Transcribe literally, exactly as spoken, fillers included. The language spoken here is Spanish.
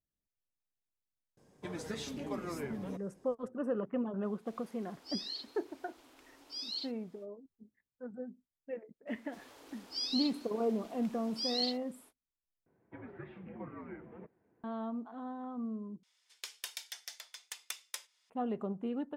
Los postres es lo que más me gusta cocinar. Sí, yo. Entonces, feliz. Listo, bueno, entonces, am, am, que hablé contigo y